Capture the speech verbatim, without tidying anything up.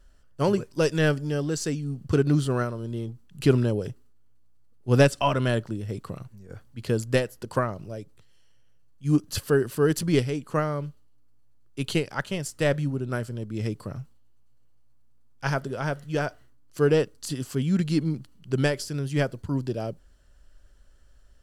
The only like now, you know, let's say you put a noose around them and then kill them that way. Well, that's automatically a hate crime. Yeah, because that's the crime. Like you, for for it to be a hate crime, it can't. I can't stab you with a knife and that be a hate crime. I have to. I have. You have, for that. To, for you to get the max sentence, you have to prove that I